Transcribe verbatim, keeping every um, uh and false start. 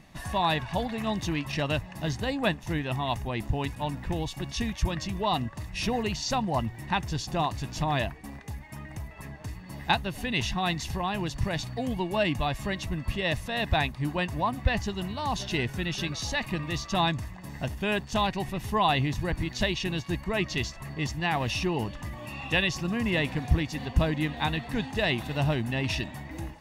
five holding on to each other as they went through the halfway point on course for two twenty-one. Surely someone had to start to tire. At the finish, Heinz Frey was pressed all the way by Frenchman Pierre Fairbank, who went one better than last year, finishing second this time. A third title for Frey, whose reputation as the greatest is now assured. Denis Le Meunier completed the podium, and a good day for the home nation.